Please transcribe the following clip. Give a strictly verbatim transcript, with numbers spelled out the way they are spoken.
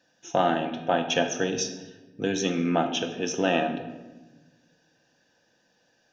Fined by Jeffreys, losing much of his land.